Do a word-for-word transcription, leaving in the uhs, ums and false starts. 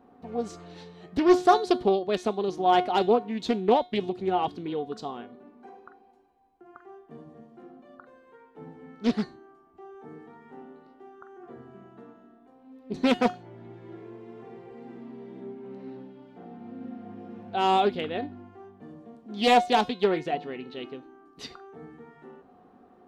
It was... There was some support where someone was like, I want you to not be looking after me all the time. uh, okay then. Yes, yeah, I think you're exaggerating, Jacob.